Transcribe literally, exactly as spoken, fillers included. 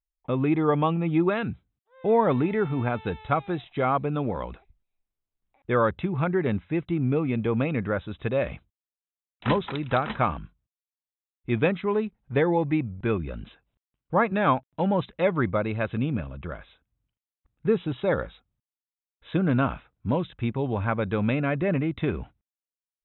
A leader among the U N? Or a leader who has the toughest job in the world? There are two hundred fifty million domain addresses today, mostly .com. Eventually, there will be billions. Right now, almost everybody has an email address. This is Saris. Soon enough, most people will have a domain identity too.